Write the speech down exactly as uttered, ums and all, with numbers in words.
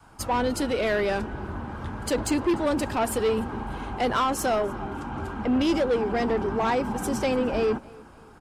Responded to the area, took two people into custody, and also immediately rendered life-sustaining aid